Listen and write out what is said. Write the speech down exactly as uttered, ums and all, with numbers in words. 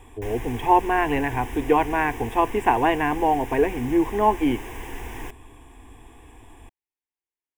โอ้ผมชอบมากเลยนะครับสุดยอดมากผมชอบที่สระว่ายน้ำมองออกไปแล้วเห็นวิวข้างนอกอีก